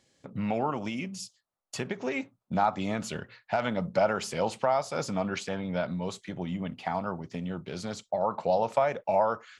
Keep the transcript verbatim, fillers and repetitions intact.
More leads, typically not the answer. Having a better sales process and understanding that most people you encounter within your business are qualified, are